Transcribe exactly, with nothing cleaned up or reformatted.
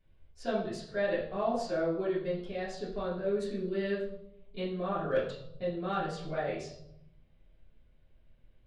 Some discredit also would have been cast upon those who live in moderate and modest ways.